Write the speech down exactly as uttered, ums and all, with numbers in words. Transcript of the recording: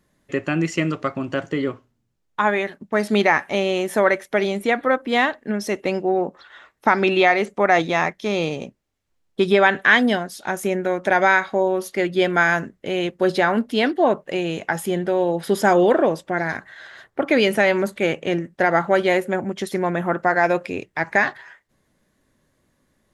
Te están diciendo para contarte yo. A ver, pues mira, eh, sobre experiencia propia, no sé, tengo familiares por allá que, que llevan años haciendo trabajos, que llevan eh, pues ya un tiempo eh, haciendo sus ahorros para, porque bien sabemos que el trabajo allá es me- muchísimo mejor pagado que acá.